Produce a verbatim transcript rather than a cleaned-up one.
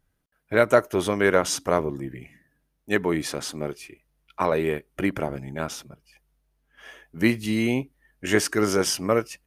Hľa takto zomiera spravodlivý. Nebojí sa smrti, ale je pripravený na smrť. Vidí, že skrze smrť